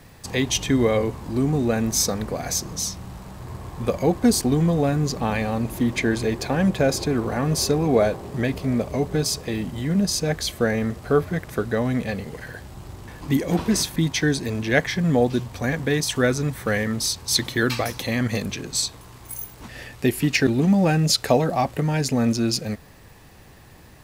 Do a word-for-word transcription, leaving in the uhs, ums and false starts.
H two O LumaLens sunglasses. The Opus LumaLens Ion features a time-tested round silhouette, making the Opus a unisex frame perfect for going anywhere. The Opus features injection-molded plant-based resin frames secured by cam hinges. They feature LumaLens color-optimized lenses and